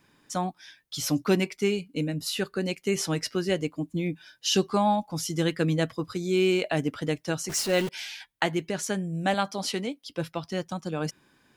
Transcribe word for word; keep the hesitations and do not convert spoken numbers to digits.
qui sont connectés et même surconnectés sont exposés à des contenus choquants, considérés comme inappropriés, à des prédateurs sexuels, à des personnes mal intentionnées qui peuvent porter atteinte à leur estime.